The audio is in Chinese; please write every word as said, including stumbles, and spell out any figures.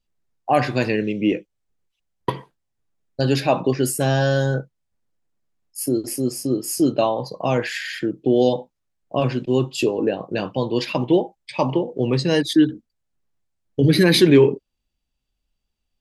二十块钱人民币，那就差不多是三四四四四刀，二十多，二十多九两两磅多，差不多差不多。我们现在是，我们现在是留